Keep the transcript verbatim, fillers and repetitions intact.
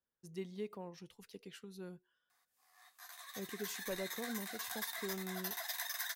se délier quand je trouve qu'il y a quelque chose euh, avec lequel je suis pas d'accord, mais en fait je pense que euh,